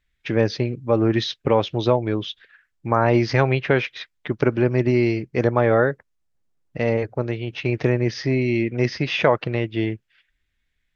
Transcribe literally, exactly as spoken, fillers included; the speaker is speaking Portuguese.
tivessem valores próximos aos meus. Mas realmente eu acho que, que o problema ele, ele é maior é quando a gente entra nesse, nesse choque, né?